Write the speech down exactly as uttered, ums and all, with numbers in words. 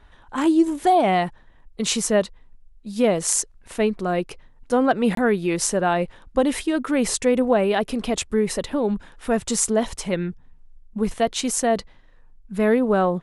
"Are you there?" And she said, "Yes," faint-like. "Don't let me hurry you," said I, "but if you agree straight away I can catch Bruce at home, for I've just left him." With that she said, "Very well,